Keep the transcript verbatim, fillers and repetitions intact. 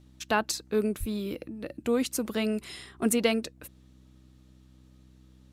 Stadt irgendwie durchzubringen. Und sie denkt,